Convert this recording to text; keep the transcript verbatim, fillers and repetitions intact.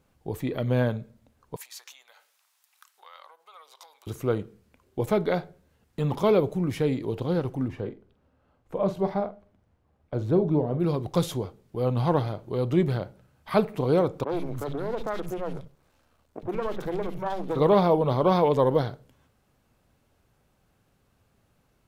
وفي أمان وفي سكينة، وربنا رزقهم بطفلين، وفجأة انقلب كل شيء وتغير كل شيء، فأصبح الزوج يعاملها بقسوة وينهرها ويضربها، حالته تغيرت تغير مفاجئ ولا تعرف لماذا، وكلما تكلمت معه زجرها ونهرها وضربها.